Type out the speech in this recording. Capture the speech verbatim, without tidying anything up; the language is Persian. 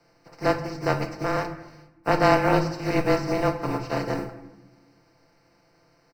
لاتیس لاویتمن و در راست یوری بزمینوف رو مشاهده میکنیم.